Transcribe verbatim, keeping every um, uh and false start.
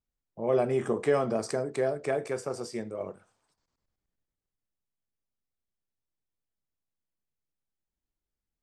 Hola Nico, ¿qué onda? ¿Qué, qué- qué- qué estás haciendo ahora?